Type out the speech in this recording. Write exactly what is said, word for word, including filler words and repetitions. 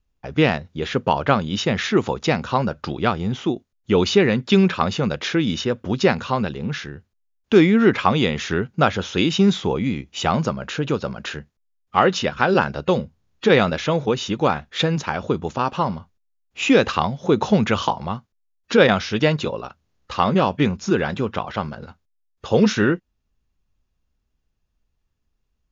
改变也是保障胰腺是否健康的主要因素。有些人经常性的吃一些不健康的零食，对于日常饮食那是随心所欲，想怎么吃就怎么吃，而且还懒得动，这样的生活习惯，身材会不发胖吗？血糖会控制好吗？这样时间久了，糖尿病自然就找上门了。同时